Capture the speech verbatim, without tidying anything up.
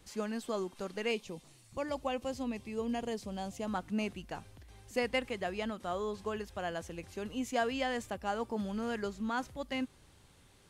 en su aductor derecho, por lo cual fue sometido a una resonancia magnética. Setter, que ya había anotado dos goles para la selección y se había destacado como uno de los más potentes